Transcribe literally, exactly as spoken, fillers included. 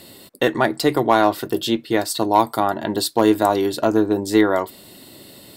It might take a while for the G P S to lock on and display values other than zero.